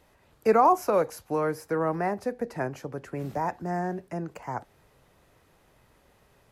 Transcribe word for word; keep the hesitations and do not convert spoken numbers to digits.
It also explores the romantic potential between Batman and Catwoman.